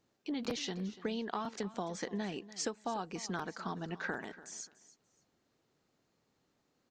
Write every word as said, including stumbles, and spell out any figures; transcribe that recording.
In addition, rain often falls at night, so fog is not a common occurrence.